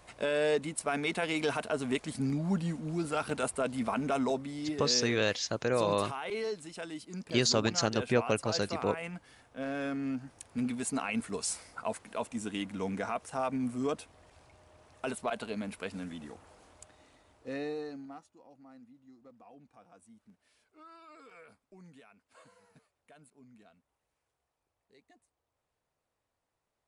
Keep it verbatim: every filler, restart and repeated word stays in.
Äh, die zwei-Meter-Regel hat also wirklich nur die Ursache, dass da die Wanderlobby posso diversa, però zum Teil sicherlich in Persona, io sto pensando più a qualcosa tipo ähm, einen gewissen Einfluss auf, auf diese Regelung gehabt haben wird. Alles weitere im entsprechenden Video. Äh, machst du auch mal ein Video über Baumparasiten? Äh, ungern. Ganz ungern. Regnet's?